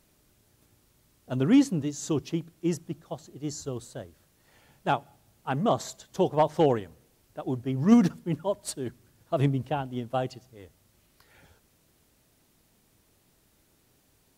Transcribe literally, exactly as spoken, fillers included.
And the reason it's so cheap is because it is so safe. Now, I must talk about thorium. That would be rude of me not to, having been kindly invited here.